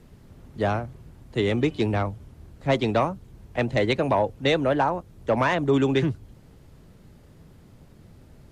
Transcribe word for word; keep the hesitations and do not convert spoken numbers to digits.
Dạ, thì em biết chừng nào khai chừng đó. Em thề với cán bộ, nếu em nói láo cho má em đuôi luôn đi.